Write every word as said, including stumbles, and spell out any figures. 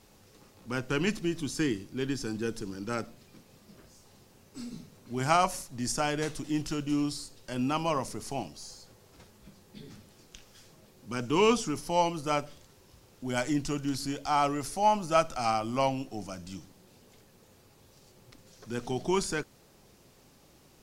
But permit me to say, ladies and gentlemen, that we have decided to introduce a number of reforms. But those reforms that we are introducing are reforms that are long overdue. The cocoa sector